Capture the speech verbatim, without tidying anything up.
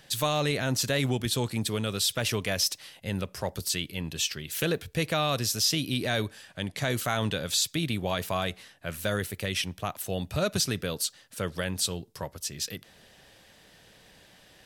It's Varley, and today we'll be talking to another special guest in the property industry. Philip Pickard is the C E O and co-founder of Speedy Wi-Fi, a verification platform purposely built for rental properties. It